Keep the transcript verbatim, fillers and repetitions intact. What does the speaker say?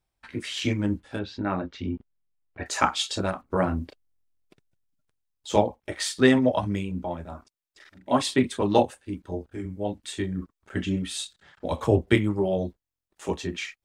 of human personality attached to that brand. So I'll explain what I mean by that. I speak to a lot of people who want to produce what I call B-roll footage